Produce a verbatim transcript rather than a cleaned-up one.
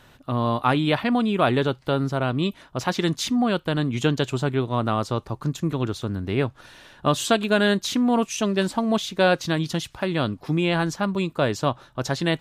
어, 아이의 할머니로 알려졌던 사람이 사실은 친모였다는 유전자 조사 결과가 나와서 더 큰 충격을 줬었는데요. 어, 수사기관은 친모로 추정된 성모 씨가 지난 이천십팔 년 구미의 한 산부인과에서 어, 자신의